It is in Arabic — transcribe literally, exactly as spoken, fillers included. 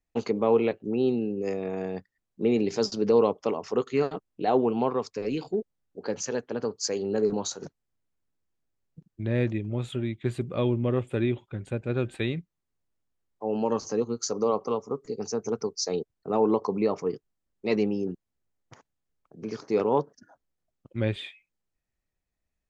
ممكن بقى اقول لك مين آه، مين اللي فاز بدوري ابطال افريقيا لاول مره في تاريخه، وكان سنه تلاتة وتسعين، نادي مصري. نادي مصري كسب اول مره في تاريخه كان سنه تلاتة وتسعين. اول مره في تاريخه يكسب دوري ابطال افريقيا كان سنه تلاتة وتسعين، كان اول لقب ليه افريقيا. نادي مين؟ اديك اختيارات. ماشي.